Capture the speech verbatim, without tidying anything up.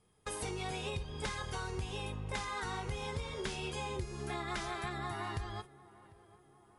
Señorita bonita, I really need it now.